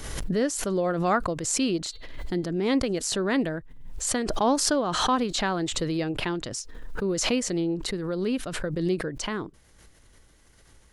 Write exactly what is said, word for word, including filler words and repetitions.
This the Lord of Arkle besieged, and demanding its surrender, sent also a haughty challenge to the young countess, who was hastening to the relief of her beleaguered town.